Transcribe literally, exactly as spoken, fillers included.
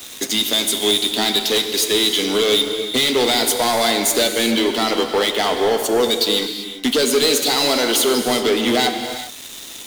defensively to kind of take the stage and really handle that spotlight and step into a kind of a breakout role for the team, because it is talent at a certain point, but you have